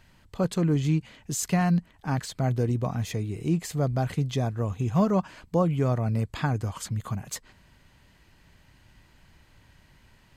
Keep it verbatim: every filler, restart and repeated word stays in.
پاتولوژی، اسکن، عکس برداری با اشعه ایکس و برخی جراحی ها را با یارانه پرداخت می کند.